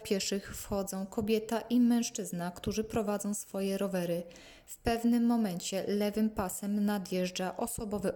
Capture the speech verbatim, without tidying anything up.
pieszych wchodzą kobieta i mężczyzna, którzy prowadzą swoje rowery. W pewnym momencie lewym pasem nadjeżdża osobowy